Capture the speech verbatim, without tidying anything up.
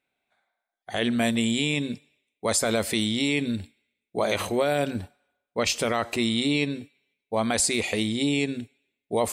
علمانيين وسلفيين وإخوان واشتراكيين ومسيحيين